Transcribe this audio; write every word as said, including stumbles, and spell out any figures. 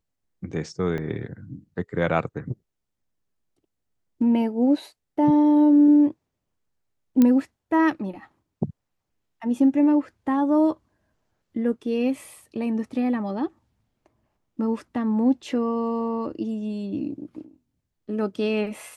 de esto de, de crear arte? Me gusta, mm, me gusta, mira, a mí siempre me ha gustado lo que es la industria de la moda. Me gusta mucho y lo que es